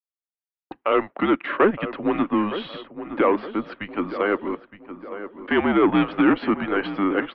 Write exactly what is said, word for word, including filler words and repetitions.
I'm gonna try to get to one of those Dallas fits because I have a family that lives there, so it'd be nice to actually